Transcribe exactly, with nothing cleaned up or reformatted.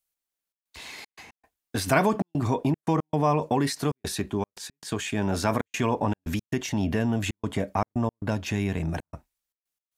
Zdravotník ho informoval o Listerově situaci, což jen završilo onen výtečný den v životě Arnolda J. Rimmera.